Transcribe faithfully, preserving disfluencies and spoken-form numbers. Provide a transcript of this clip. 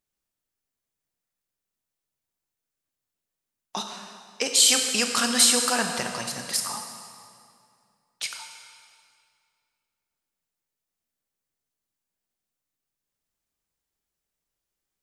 あ、え、塩よ缶の塩辛みたいな感じなんですか？違う。